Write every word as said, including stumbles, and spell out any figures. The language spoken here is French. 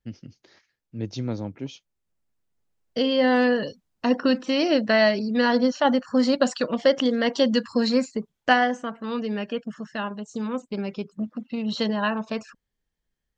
Mais dis-moi en plus. Et euh, à côté, bah, il m'est arrivé de faire des projets parce qu'en fait, les maquettes de projets, c'est pas simplement des maquettes où il faut faire un bâtiment, c'est des maquettes beaucoup plus générales en fait.